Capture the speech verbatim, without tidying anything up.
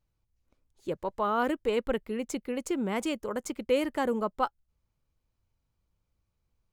எப்ப பாரு பேப்பர கிழிச்சு கிழிச்சு மேஜைய தொடச்சுக்கிட்டே இருக்காரு உங்கப்பா.